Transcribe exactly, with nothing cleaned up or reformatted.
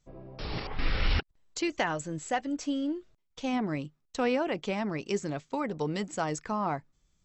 two thousand seventeen Camry. Toyota Camry is an affordable midsize car